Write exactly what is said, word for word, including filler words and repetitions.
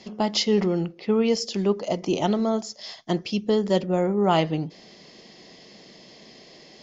by children curious to look at the animals and people that were arriving.